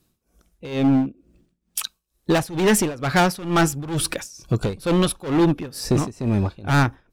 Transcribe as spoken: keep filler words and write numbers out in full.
eh, las subidas y las bajadas son más bruscas. Okay. Son unos columpios. Sí, ¿no? sí, sí, me imagino. Ah,